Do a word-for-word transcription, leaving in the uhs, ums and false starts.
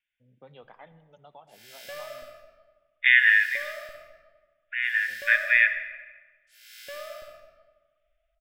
Có nhiều cái nó có thể như vậy đúng không? Mẹ là, mẹ là,